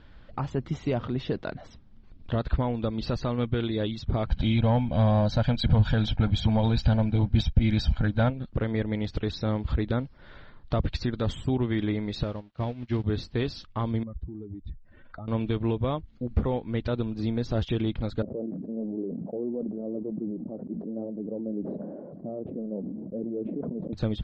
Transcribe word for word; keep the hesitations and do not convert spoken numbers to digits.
ასეთი სიახლის შეტანას. Რა თქმა უნდა, მისასალმებელია ის ფაქტი, რომ სახელმწიფო ხელისუფლების უმაღლესი თანამდებობის პირის მხრიდან, პრემიერ-მინისტრის მხრიდან დაფიქსირდა სურვილი იმისა, რომ გაუმჯობესდეს ამ მიმართულებით კანონმდებლობა, უფრო მეტად მძიმე სასჯელი იქნას გათვალისწინებული ყოველგვარი ძალადობრივი ფაქტის წინააღმდეგ, რომელიც საარჩევნო პერიოდში ხმის მიცემის